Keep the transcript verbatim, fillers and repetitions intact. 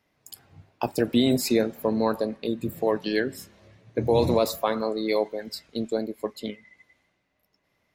After being sealed for more than eighty-four years, the vault was finally opened in twenty fourteen.